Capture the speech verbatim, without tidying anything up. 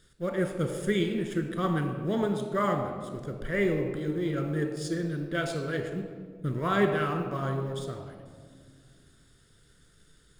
What if the fiend should come in woman's garments with a pale beauty amid sin and desolation, and lie down by your side?